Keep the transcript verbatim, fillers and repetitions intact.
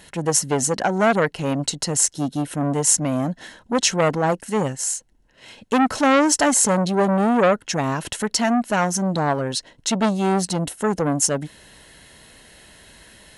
After this visit, a letter came to Tuskegee from this man, which read like this: "Enclosed I send you a New York draft for ten thousand dollars to be used in furtherance of